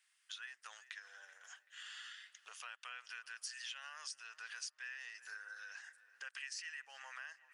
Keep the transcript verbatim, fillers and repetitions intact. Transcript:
Donc, euh, de faire preuve de, de diligence, de, de respect et de, d'apprécier les bons moments.